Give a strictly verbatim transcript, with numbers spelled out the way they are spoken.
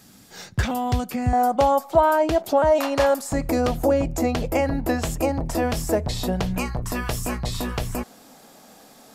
Call a cab or fly a plane. I'm sick of waiting in this intersection. Intersection.